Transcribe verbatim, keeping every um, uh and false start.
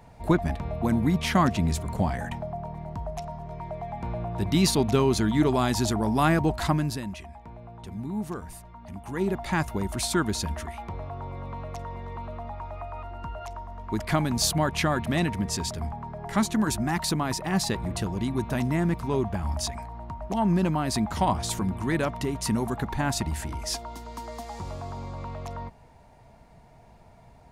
equipment when recharging is required. The diesel dozer utilizes a reliable Cummins engine to move earth and grade a pathway for service entry. With Cummins' Smart Charge Management System, customers maximize asset utility with dynamic load balancing, while minimizing costs from grid updates and overcapacity fees.